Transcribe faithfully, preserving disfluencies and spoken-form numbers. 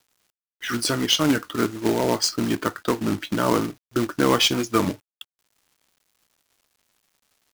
Wśród zamieszania, które wywołała swym nietaktownym finałem, wymknęła się z domu.